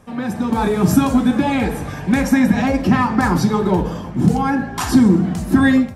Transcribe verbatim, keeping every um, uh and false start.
Don't mess nobody else up with the dance. Next thing is the eight count bounce. You're gonna go one, two, three.